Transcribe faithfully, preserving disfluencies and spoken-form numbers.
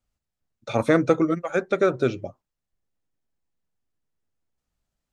انت حرفيا بتاكل منه حته كده بتشبع.